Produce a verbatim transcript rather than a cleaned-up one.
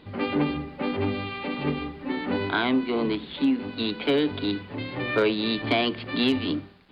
I'm going to shoot ye turkey for ye Thanksgiving.